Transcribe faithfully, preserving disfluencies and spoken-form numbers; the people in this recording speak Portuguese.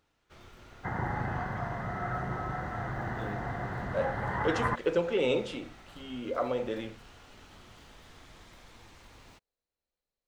É. Eu, tive, eu tenho um cliente que a mãe dele